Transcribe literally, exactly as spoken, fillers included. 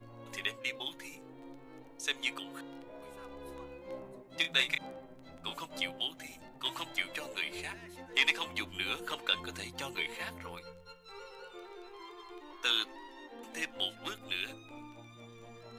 thì đem đi bố thí, xem như cũng trước đây cũng không chịu bố thí, cũng không chịu cho người khác. Hiện nay không dùng nữa, không cần có thể cho người khác rồi. Từ thêm một bước nữa,